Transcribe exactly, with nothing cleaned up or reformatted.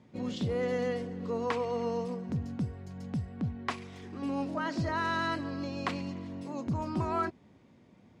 Pusheko Mufashani Ukumon